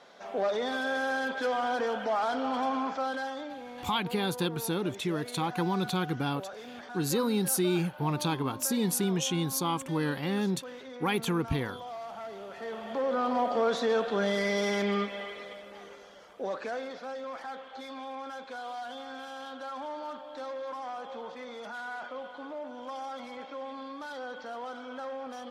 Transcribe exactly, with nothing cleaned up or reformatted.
Podcast episode of T-Rex Talk. I want to talk about resiliency. I want to talk about C N C machine software and right to repair. وكيف يحكمونك وعندهم التوراة فيها حكم الله ثم يتولون